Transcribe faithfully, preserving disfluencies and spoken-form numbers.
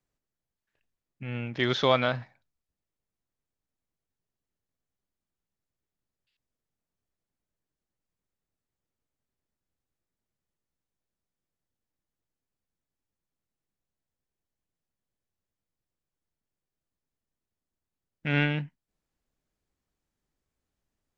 嗯，比如说呢？嗯